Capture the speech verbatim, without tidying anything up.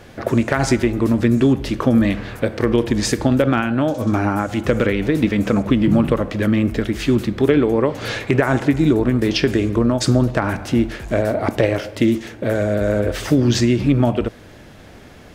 In alcuni casi vengono venduti come eh, prodotti di seconda mano, ma a vita breve, diventano quindi molto rapidamente rifiuti pure loro, ed altri di loro invece vengono smontati, eh, aperti, eh, fusi in modo da